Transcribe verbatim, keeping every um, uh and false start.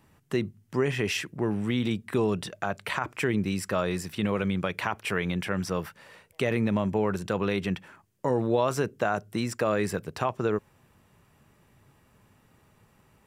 the British were really good at capturing these guys, if you know what I mean by capturing, in terms of getting them on board as a double agent? Or was it that these guys at the top of the